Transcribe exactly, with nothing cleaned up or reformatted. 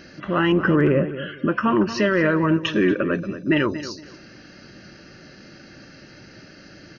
playing career, McConnell Serio won two Olympic medals.